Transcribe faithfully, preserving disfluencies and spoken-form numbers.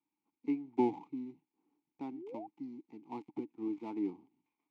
Ing Bohi, Tan Chong Tee, and Osbert Rozario.